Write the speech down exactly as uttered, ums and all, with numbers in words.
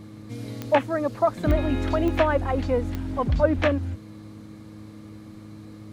offering approximately twenty-five acres of open